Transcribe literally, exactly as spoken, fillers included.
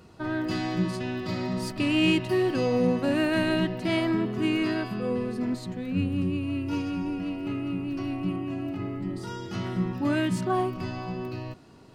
Skated over ten clear frozen streams. Words like